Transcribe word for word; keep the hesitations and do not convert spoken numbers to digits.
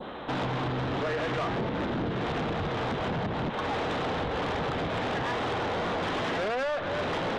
Play heads up. Uh.